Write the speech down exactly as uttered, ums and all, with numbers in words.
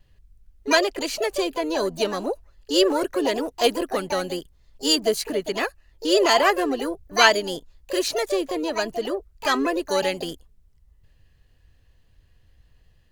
మన కృష్ణ చైతన్య ఉద్యమము ఈ మూర్ఖులను ఎదుర్కొంటోంది. ఈ దుష్కృతిన ఈ నరాధములు వారిని కృష్ణ చైతన్య వంతులు కమ్మని కోరండి.